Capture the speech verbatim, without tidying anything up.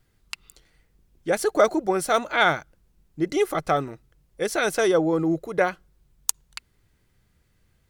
Yɛse Kwaku Bonsam a ne din fata no, ɛsiane sɛ yɛwɔ no wukuda.